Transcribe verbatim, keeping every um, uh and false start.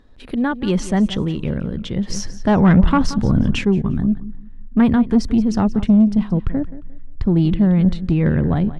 She could not be essentially irreligious. That were impossible in a true woman. Might not this be his opportunity to help her? To lead her into dearer light?